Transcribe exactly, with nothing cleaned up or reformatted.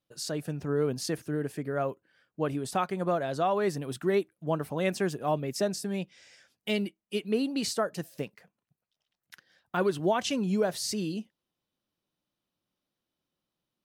siphon through and sift through to figure out what he was talking about, as always. And it was great, wonderful answers. It all made sense to me. And it made me start to think. I was watching U F C